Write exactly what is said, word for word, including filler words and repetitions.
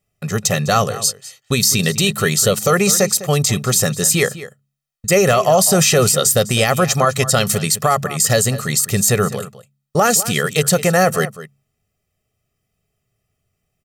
one hundred ten dollars. We've seen a decrease of thirty-six point two percent this year. Data also shows us that the average market time for these properties has increased considerably. Last year, it took an average